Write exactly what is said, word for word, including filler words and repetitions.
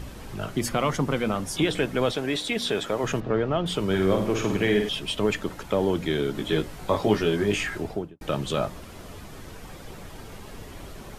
Да. И с хорошим провинансом. Если для вас инвестиция, с хорошим провинансом, и вам душу греет строчка в каталоге, где похожая вещь уходит там за